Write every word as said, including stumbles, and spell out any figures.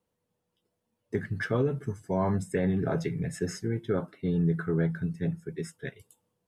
The controller performs any logic necessary to obtain the correct content for display.